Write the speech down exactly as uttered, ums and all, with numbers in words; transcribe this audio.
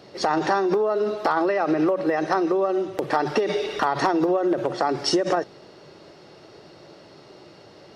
สร้างทางด่วนต่างแล้วมันรถแล่นทางด่วนพวกฐานเก็บหาทางด่วนและพวกสารเชียบ